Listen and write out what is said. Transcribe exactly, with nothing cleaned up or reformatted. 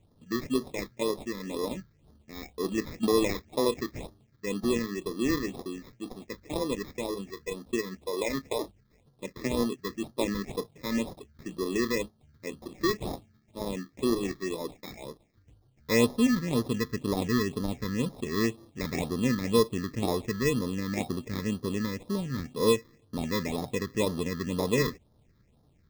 This looks like policy on their own. Uh, it looks more like politics than dealing with the real issues, because the problem that Australians have been feeling for a long time, the problem that this Prime Minister promised to deliver and to fix, um, clearly realised now. Uh, things like the particular is an opinion series, la badone, ma voti di caos e bene, non è nato di cavento di noi strano, ma dove la per piangere di una vez.